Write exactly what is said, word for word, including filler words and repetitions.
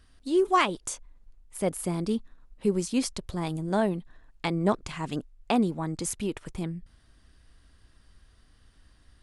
"You wait," said Sandy, who was used to playing alone and not to having anyone dispute with him.